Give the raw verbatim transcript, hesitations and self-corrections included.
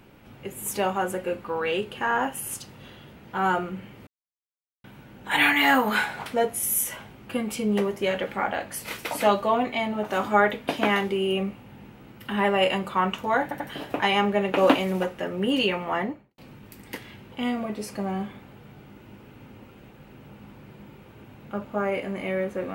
it still has like a gray cast. Um, I don't know. Let's continue with the other products. So going in with the Hard Candy highlight and contour, I am going to go in with the medium one. And we're just going to apply it in the areas I want.